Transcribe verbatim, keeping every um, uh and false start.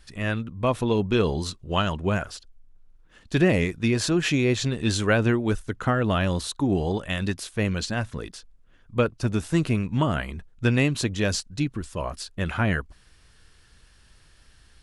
and Buffalo Bill's Wild West. Today, the association is rather with the Carlisle School and its famous athletes, but to the thinking mind, the name suggests deeper thoughts and higher